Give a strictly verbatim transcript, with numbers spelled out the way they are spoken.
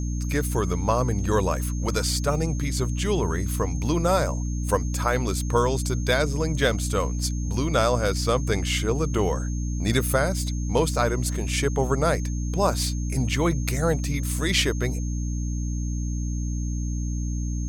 Gift for the mom in your life with a stunning piece of jewelry from Blue Nile. From timeless pearls to dazzling gemstones, Blue Nile has something she'll adore. Need it fast? Most items can ship overnight. Plus, enjoy guaranteed free shipping